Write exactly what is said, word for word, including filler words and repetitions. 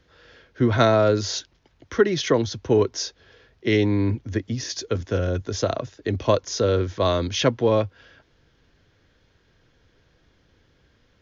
who has pretty strong support in the east of the, the south, in parts of um, Shabwa,